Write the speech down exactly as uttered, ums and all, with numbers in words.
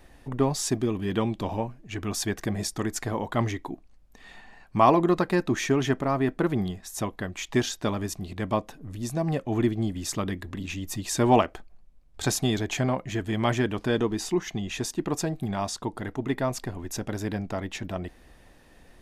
Kdo si byl vědom toho, že byl svědkem historického okamžiku? Málo kdo také tušil, že právě první z celkem čtyř televizních debat významně ovlivní výsledek blížících se voleb. Přesněji řečeno, že vymaže do té doby slušný šestiprocentní náskok republikánského viceprezidenta Richarda Nixona.